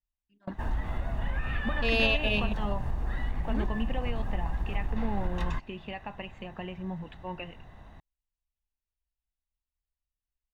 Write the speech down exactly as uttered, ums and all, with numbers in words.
No. Bueno, es que yo Eh, cuando, cuando ¿Mm? comí probé otra, que era como si te dijera caprese, acá le decimos mucho, como que